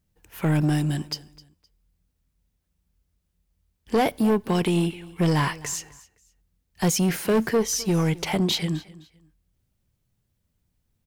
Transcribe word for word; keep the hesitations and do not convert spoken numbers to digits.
for a moment. Let your body relax as you focus your attention